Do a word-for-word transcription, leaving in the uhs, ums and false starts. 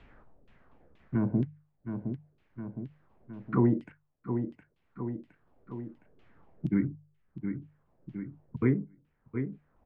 Mhm, mhm, mhm, mhm. Oui, oui, oui, oui, oui, oui, oui, oui, oui.